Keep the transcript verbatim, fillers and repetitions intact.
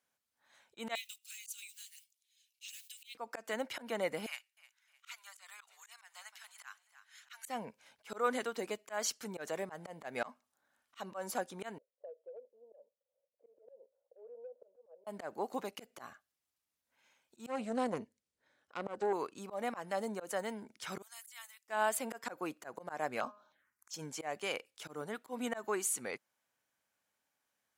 이날 녹화에서 윤아는 바람둥이일 것 같다는 편견에 대해 한 여자를 오래 만나는 편이다. 항상 결혼해도 되겠다 싶은 여자를 만난다며 한 번 사귀면 짧게는 이 년, 길게는 오, 육 년 정도 만난다고 고백했다. 이어 윤아는 아마도 이번에 만나는 여자는 결혼하지 않을까 생각하고 있다고 말하며 진지하게 결혼을 고민하고 있음을